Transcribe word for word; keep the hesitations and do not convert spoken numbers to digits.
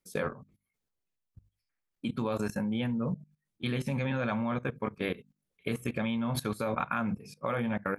Zero. Y tú vas descendiendo y le dicen camino de la muerte porque este camino se usaba antes. Ahora hay una carretera